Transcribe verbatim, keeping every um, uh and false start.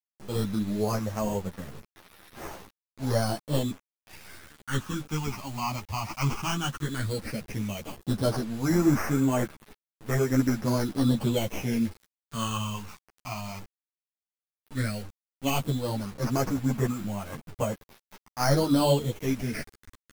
it would be one hell of a day. Yeah, and I think there was a lot of possible. I was trying not to get my hopes up too much, because it really seemed like they were going to be going in the direction of, uh, you know, Rock and Roman, as much as we didn't want it. But I don't know if they just